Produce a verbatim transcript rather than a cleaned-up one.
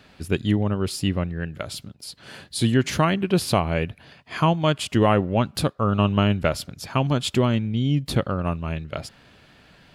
that you want to receive on your investments. So you're trying to decide, how much do I want to earn on my investments? How much do I need to earn on my investments?